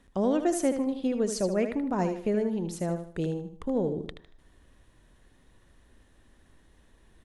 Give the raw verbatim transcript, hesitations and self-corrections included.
All of a sudden he was awakened by feeling himself being pulled.